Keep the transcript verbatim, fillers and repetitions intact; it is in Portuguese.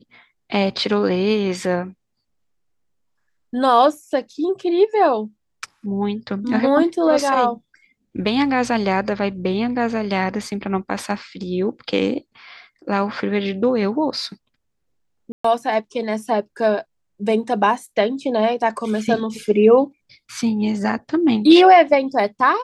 é, tirolesa, Nossa, que incrível! muito. Eu recomendo Muito você ir legal. bem agasalhada, vai bem agasalhada, assim, pra não passar frio, porque lá o frio é de doer o osso. Nossa, é porque nessa época venta bastante, né? E tá começando o Sim, frio. sim, E exatamente. o evento é tarde